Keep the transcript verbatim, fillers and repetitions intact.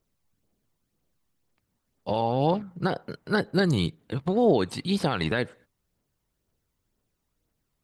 哦，那那那你，不过我印象里在